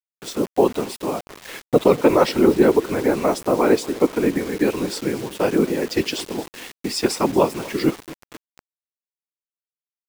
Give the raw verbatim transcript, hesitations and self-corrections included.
свое подданство. Но только наши люди обыкновенно оставались непоколебимо верны своему царю и отечеству, и все соблазны чужих